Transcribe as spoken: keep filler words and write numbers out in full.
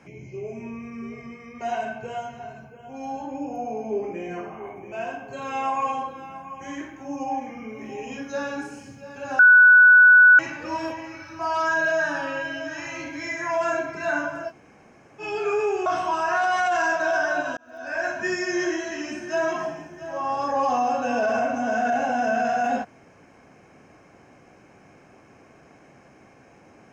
ثم تذكروا نعمة ربكم إذا استويتم عليه وتقولوا سبحان الذي سخر لنا